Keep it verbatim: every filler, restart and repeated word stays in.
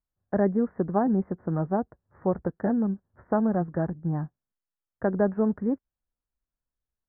родился два месяца назад в Форте Кеннон в самый разгар дня, когда Джон Квик